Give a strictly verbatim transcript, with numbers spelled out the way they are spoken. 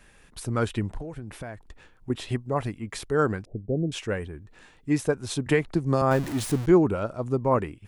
The most important fact which hypnotic experiments have demonstrated is that the subjective mind is the builder of the body.